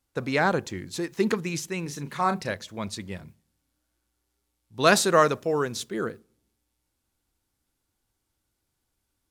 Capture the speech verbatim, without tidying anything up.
the Beatitudes. Think of these things in context once again. Blessed are the poor in spirit.